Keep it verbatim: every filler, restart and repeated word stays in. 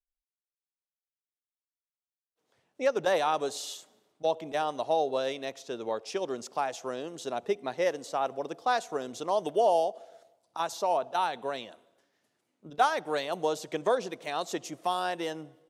The other day I was walking down the hallway next to our children's classrooms, and I peeked my head inside of one of the classrooms, and on the wall I saw a diagram. The diagram was the conversion accounts that you find in